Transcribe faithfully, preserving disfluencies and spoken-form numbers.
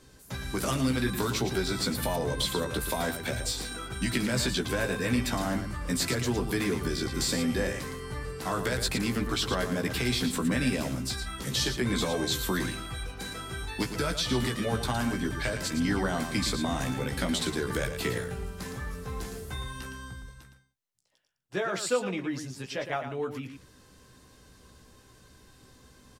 With unlimited virtual visits and follow-ups for up to five pets, you can message a vet at any time and schedule a video visit the same day. Our vets can even prescribe medication for many ailments, and shipping is always free. With Dutch, you'll get more time with your pets and year-round peace of mind when it comes to their vet care. There are so many reasons to check out Nordvpn.